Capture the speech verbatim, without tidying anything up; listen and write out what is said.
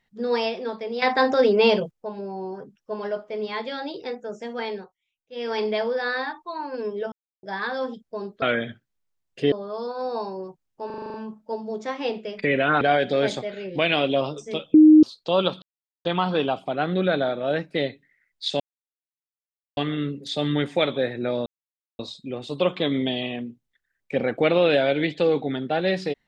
no, e- no tenía tanto dinero como, como lo obtenía Johnny, entonces bueno, quedó endeudada con los abogados y con A ver, qué, todo, con, con mucha gente. qué grave, grave todo Fue eso. terrible. Bueno, los, to- Sí, todos los temas de la farándula, la verdad es que son, son muy fuertes. Los, los otros que me que recuerdo de haber visto documentales